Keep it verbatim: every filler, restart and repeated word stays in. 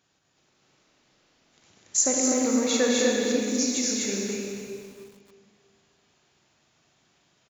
Салют, на мой счет две тысячи рублей.